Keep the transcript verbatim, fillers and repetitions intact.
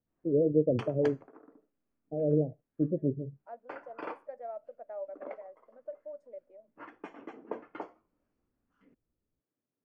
ये जो चलता है अगला पूछो पूछो। अगला चलो, इसका जवाब तो पता होगा मेरे ख्याल से, मैं पर पूछ लेती हूँ।